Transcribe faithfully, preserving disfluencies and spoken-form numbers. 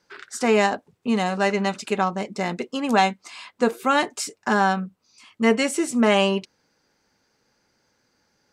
stay up, you know, late enough to get all that done. But anyway, the front, um, now this is made